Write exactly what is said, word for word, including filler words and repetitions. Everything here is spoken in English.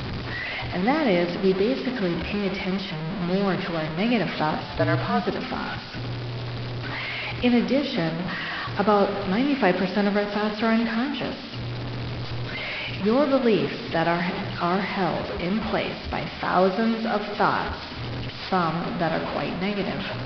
And that is, we basically pay attention more to our negative thoughts than our positive thoughts. In addition, about ninety-five percent of our thoughts are unconscious. Your beliefs that are, are held in place by thousands of thoughts, some that are quite negative.